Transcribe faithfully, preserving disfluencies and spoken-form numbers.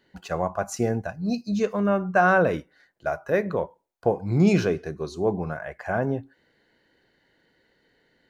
ciała pacjenta. Nie idzie ona dalej. Dlatego poniżej tego złogu na ekranie